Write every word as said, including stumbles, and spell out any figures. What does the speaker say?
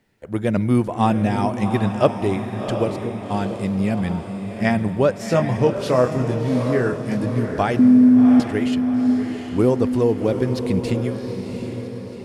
We're going to move on now and get an update to what's going on in Yemen and what some hopes are for the new year and the new Biden administration. Will the flow of weapons continue?